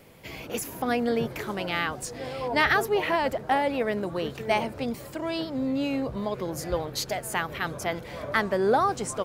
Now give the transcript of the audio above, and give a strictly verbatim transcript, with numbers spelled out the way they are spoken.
is finally coming out. Now, as we heard earlier in the week, there have been three new models launched at Southampton, and the largest of